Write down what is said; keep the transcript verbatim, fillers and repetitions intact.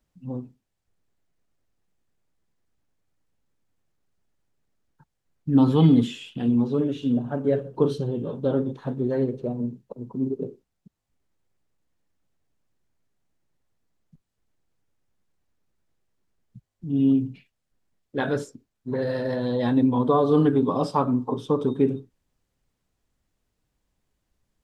مم. ما اظنش يعني ما اظنش ان حد ياخد كورس هيبقى بدرجة حد زيك يعني يكون كده. مم. لا بس لا، يعني الموضوع اظن بيبقى اصعب من الكورسات وكده.